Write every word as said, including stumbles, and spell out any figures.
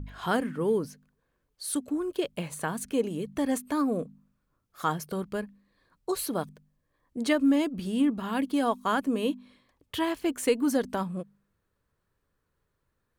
हर रोज़ सुकून के एहसास के लिए तरसता हूँ, खास तौर पर उस वक्त जब मैं भीड़ भाड़ के औक़ात में ट्रैफ़िक से गुज़रता हूँ।